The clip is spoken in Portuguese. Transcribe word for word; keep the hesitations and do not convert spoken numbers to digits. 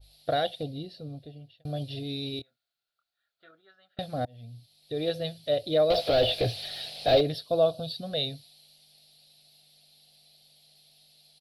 prática disso no que a gente chama de teorias da enfermagem, teorias de, é, e aulas práticas. Aí eles colocam isso no meio.